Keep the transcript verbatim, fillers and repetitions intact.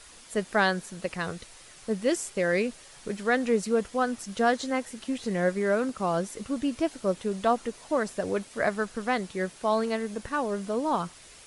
said Franz to the Count. "With this theory, which renders you at once judge and executioner of your own cause, it would be difficult to adopt a course that would forever prevent your falling under the power of the law.